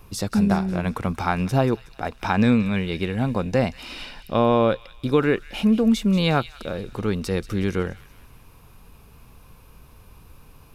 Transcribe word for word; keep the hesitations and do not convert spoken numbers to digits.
시작한다라는 음. 그런 반사욕 반응을 얘기를 한 건데 어 이거를 행동심리학으로 이제 분류를